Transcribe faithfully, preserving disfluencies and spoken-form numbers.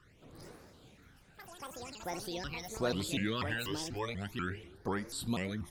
Glad to see you. Glad to see you. Glad to see you. Glad to see you. This morning, I hear bright smiling